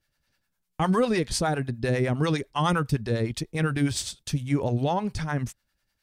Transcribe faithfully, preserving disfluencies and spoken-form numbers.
I'm really excited today. I'm really honored today to introduce to you a longtime